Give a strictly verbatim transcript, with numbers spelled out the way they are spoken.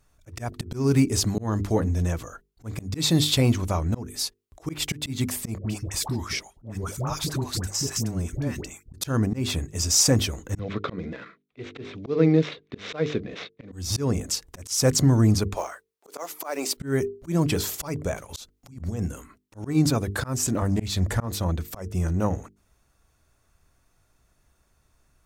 Adaptability is more important than ever. When conditions change without notice, quick strategic thinking is crucial. And with obstacles consistently impending, determination is essential in overcoming them. It's this willingness, decisiveness, and resilience that sets Marines apart. With our fighting spirit, we don't just fight battles, we win them. Marines are the constant our nation counts on to fight the unknown.